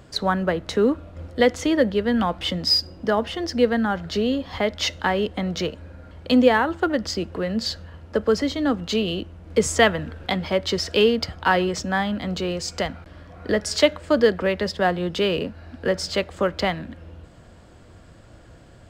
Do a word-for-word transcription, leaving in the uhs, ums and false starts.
It's one by two. Let's see the given options. The options given are G, H, I and J. In the alphabet sequence, the position of G is seven and H is eight, I is nine and J is ten. Let's check for the greatest value J. Let's check for ten.